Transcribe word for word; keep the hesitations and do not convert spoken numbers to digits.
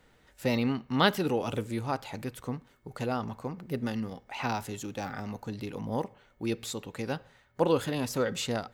فيعني ما تدروا الريفيوهات حقتكم وكلامكم قد ما انه حافز ودعم وكل دي الامور ويبسط وكذا برضو يخليني استوعب اشياء